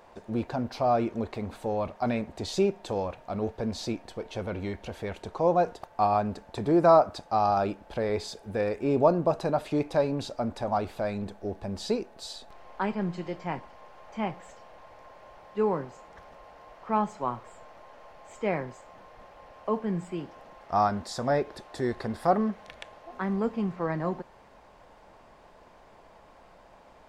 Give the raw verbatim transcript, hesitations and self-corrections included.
we can try looking for an empty seat or an open seat, whichever you prefer to call it. And to do that, I press the A one button a few times until I find open seats. Item to detect. Text. Doors. Crosswalks. Stairs. Open seat. And select to confirm. I'm looking for an open...